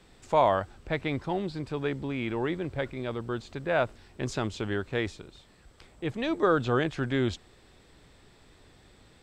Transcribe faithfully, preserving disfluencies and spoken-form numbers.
far, pecking combs until they bleed, or even pecking other birds to death in some severe cases. If new birds are introduced